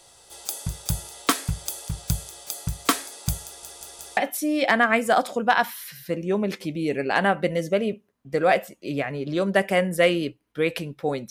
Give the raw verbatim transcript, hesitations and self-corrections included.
دلوقتي انا عايزه ادخل بقى في اليوم الكبير اللي انا بالنسبه لي دلوقتي، يعني اليوم ده كان زي breaking point